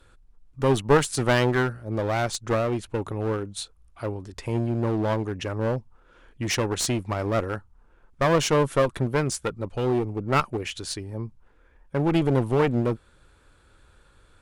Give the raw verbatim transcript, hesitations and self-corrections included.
Those bursts of anger and the last dryly spoken words, "I will detain you no longer, General. You shall receive my letter." Balashov felt convinced that Napoleon would not wish to see him, and would even avoid him.